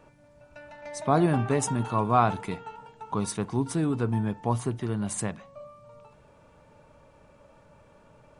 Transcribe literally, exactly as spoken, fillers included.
Spaljujem pesme kao varke, koje svetlucaju da bi me podsjetile na sebe.